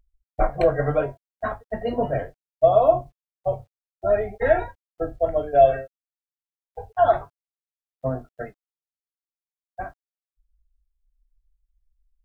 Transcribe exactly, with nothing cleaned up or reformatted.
Back to work, everybody. Stop the dingleberry. Oh? Oh, somebody here? Or somebody out here? Oh. Going crazy.